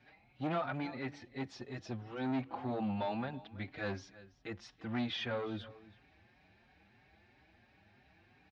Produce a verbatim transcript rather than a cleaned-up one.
You know, I mean, it's it's it's a really cool moment because it's three shows